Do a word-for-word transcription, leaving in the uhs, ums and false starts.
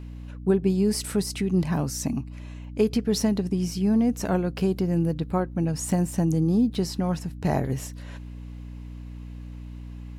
will be used for student housing. eighty percent of these units are located in the department of Seine-Saint-Denis, just north of Paris.